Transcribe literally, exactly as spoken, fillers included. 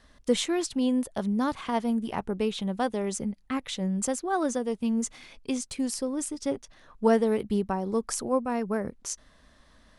the surest means of not having the approbation of others in actions as well as other things is to solicit it, whether it be by looks or by words.